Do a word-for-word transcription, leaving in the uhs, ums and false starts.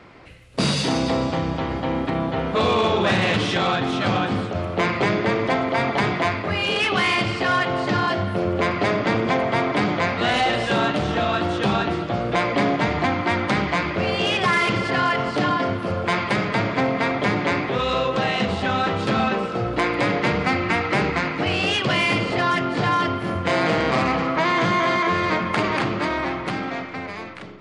Who wears short shorts? We wear short shorts. There's on short shorts. We like short shorts. Who wears short shorts? We wear short shorts.